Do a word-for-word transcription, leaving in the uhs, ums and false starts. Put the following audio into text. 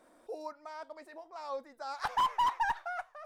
พูดมากก็ไม่ใช่พวกเราสิจ๊ะ